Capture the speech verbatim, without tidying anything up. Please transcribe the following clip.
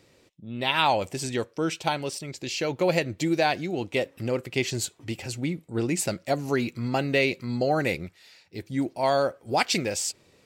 now. If this is your first time listening to the show, go ahead and do that. You will get notifications because we release them every Monday morning. If you are watching this